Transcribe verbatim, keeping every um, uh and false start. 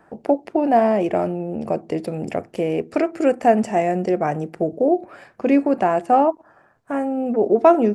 폭포나 이런 것들 좀 이렇게 푸릇푸릇한 자연들 많이 보고 그리고 나서 한 뭐 오 박 육